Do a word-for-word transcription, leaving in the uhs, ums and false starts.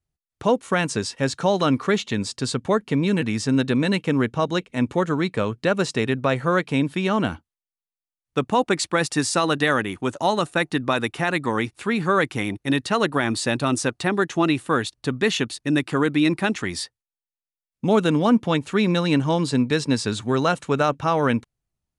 Pope Francis has called on Christians to support communities in the Dominican Republic and Puerto Rico devastated by Hurricane Fiona. The Pope expressed his solidarity with all affected by the Category three hurricane in a telegram sent on September twenty-first to bishops in the Caribbean countries. More than one point three million homes and businesses were left without power in